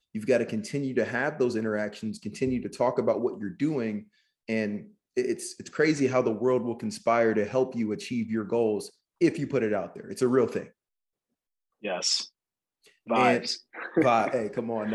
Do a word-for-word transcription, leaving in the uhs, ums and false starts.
You've got to continue to have those interactions, continue to talk about what you're doing. And it's, it's crazy how the world will conspire to help you achieve your goals if you put it out there. It's a real thing. Yes. Vibes. And, hey, come on.